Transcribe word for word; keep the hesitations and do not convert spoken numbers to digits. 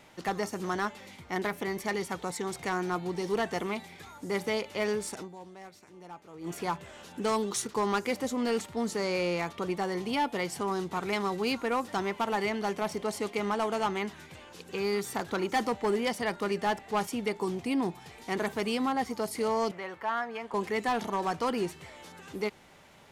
El cap de setmana en referència a les actuacions que han hagut de dur a terme des dels bombers de la província. Doncs com aquest és un dels punts d'actualitat del dia, per això en parlem avui, però també parlarem d'altra situació que malauradament és actualitat o podria ser actualitat quasi de continu. Ens referim a la situació del camp i en concret als robatoris.